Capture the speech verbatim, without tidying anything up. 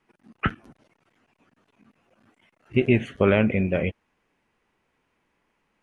He is fluent in the